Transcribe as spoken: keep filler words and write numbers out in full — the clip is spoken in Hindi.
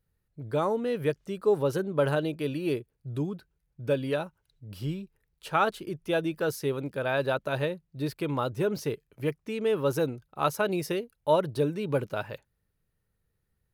गाँव में व्यक्ति को वजन बढ़ाने के लिए दूध, दलिया, घी, छाछ इत्यादि का सेवन कराया जाता है जिसके माध्यम से व्यक्ति में वजन आसानी से और जल्दी बढ़ता है।